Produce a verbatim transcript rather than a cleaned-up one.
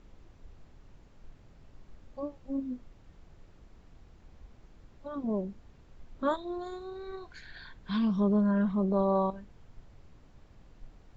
うんうん。うん。ああ、なるほど、なるほど。